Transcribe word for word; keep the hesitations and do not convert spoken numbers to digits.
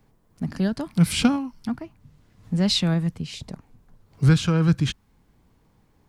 נקריא אותו? אפשר. אוקיי. זה שאוהב את אשתו. ושאוהב את אשתו.